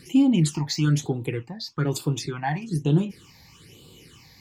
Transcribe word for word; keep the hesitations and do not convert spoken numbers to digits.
Existien instruccions concretes per als funcionaris de no